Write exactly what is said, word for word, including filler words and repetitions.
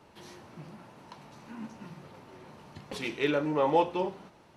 Sí, es la misma moto.